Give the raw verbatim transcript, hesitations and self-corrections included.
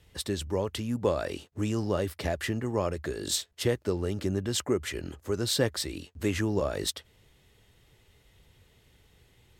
is brought to you by Real Life Captioned Eroticas. Check the link in the description for the sexy visualized